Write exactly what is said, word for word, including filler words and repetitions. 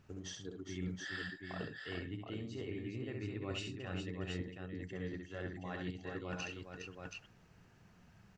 Bunun üstünde durayım. Hani evlilik deyince evliliğin de belli başlı kendine göre ülkemizde güzel maliyetleri var.